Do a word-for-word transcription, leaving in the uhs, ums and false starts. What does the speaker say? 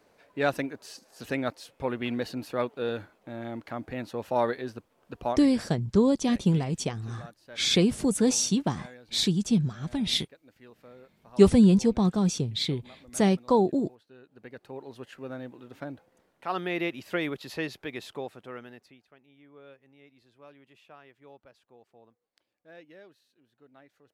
Yeah, I think it's the thing that's probably been missing throughout the um, campaign so far. It is the the part. 对很多家庭来讲啊，谁负责洗碗是一件麻烦事。有份研究报告显示，在购物。Callum made eighty-three, which is his biggest score for Durham in the T twenty. You were in the eighties as well. You were just shy of your best score for them. Uh, yeah, it was, it was a good night for us.